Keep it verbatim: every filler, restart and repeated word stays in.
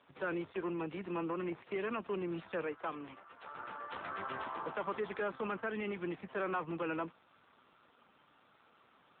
Tanisy irony mandidy mandaona ny fikery nataony ministra ray taminay. Tafapetraka soamantsara ny anivon'ny fitsarana avy momba lalamo.